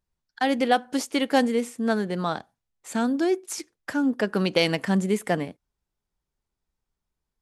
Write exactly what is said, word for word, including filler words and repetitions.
あれでラップしてる感じです。なのでまあ、サンドイッチ感覚みたいな感じですかね。